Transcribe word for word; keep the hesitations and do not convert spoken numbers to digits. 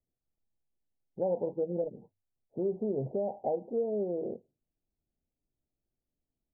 Claro, porque mira, sí, sí, o sea, hay que,